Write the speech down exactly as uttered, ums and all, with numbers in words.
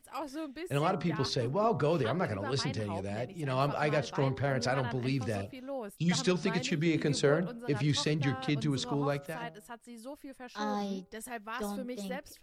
Also and a lot of people say, well, I'll go there. I'm not going to listen to any of that. You know, I'm, I got strong parents. I don't believe that. Do you still think it should be a concern if you send your kid to a school like that? I don't think